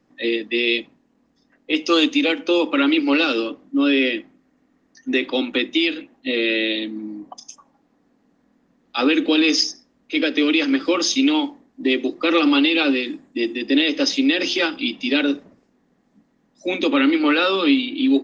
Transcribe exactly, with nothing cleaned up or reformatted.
eh, de esto de tirar todos para el mismo lado, no de, de competir, eh, a ver cuál es, qué categoría es mejor, sino de buscar la manera de, de, de tener esta sinergia y tirar juntos para el mismo lado y, y